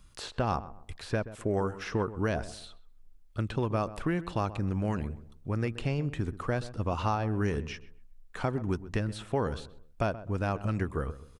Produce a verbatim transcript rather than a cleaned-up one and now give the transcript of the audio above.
stop except for short rests, until about three o'clock in the morning, when they came to the crest of a high ridge, covered with dense forest, but without undergrowth.